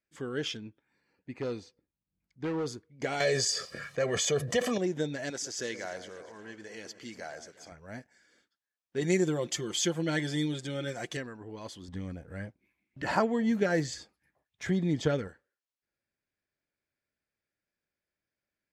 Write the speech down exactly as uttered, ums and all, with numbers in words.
fruition because there was guys that were surfing differently than the N S S A guys or, or maybe the A S P guys at the time, right? They needed their own tour. Surfer Magazine was doing it. I can't remember who else was doing it, right? How were you guys treating each other?